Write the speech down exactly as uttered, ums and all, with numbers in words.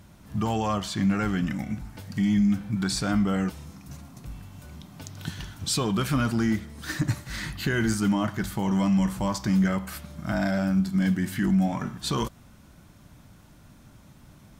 dollars in revenue in December. So definitely here is the market for one more fasting up and maybe a few more. So